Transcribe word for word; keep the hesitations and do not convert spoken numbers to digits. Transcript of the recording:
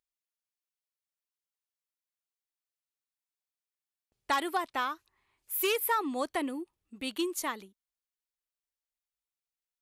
తరువాత సీసా మూతను బిగించాలి.